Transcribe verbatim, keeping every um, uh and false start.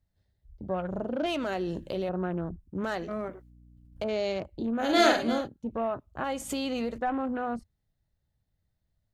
Tipo, re mal el hermano, mal. Por... Eh, y Mana, no, tipo, ay, sí, divirtámonos.